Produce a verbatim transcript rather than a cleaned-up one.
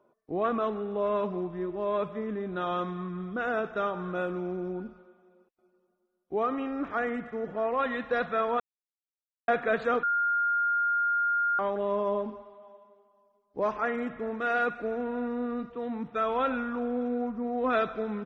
وما الله بغافل عما تعملون ومن حيث خرجت فولك شطر الحرام وحيث ما كنتم فولوا وجوهكم